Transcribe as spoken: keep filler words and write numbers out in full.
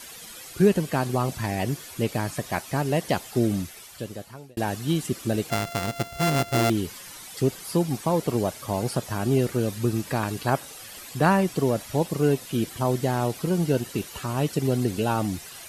เพื่อทำการวางแผนในการสกัดกั้นและจับกุมจนกระทั่งเวลา ยี่สิบนาฬิกาสามสิบห้านาทีชุดซุ่มเฝ้าตรวจของสถานีเรือบึงกาฬครับได้ตรวจพบเรือกีบเพลายาวเครื่องยนต์ติดท้ายจำนวนหนึ่งลำ